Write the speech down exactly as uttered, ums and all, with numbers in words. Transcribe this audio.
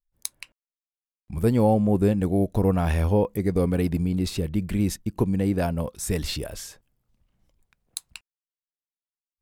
Muthenya wa ũmũthĩ nĩ gũgũkorwo na heho ĩgĩthomera ithimi-inĩ cia degrees ikũmi na ithano Celsius.